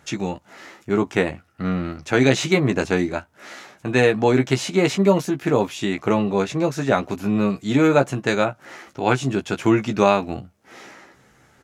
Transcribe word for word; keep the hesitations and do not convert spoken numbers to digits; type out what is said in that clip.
쥐고 요렇게 음, 저희가 시계입니다. 저희가. 근데 뭐 이렇게 시계에 신경 쓸 필요 없이 그런 거 신경 쓰지 않고 듣는 일요일 같은 때가 또 훨씬 좋죠. 졸기도 하고.